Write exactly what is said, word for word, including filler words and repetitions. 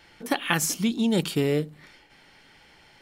اصلی اینه که